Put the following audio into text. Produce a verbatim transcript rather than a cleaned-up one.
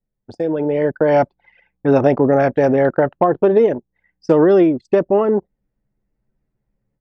assembling the aircraft, because I think we're going to have to have the aircraft parts put it in. So really, step one,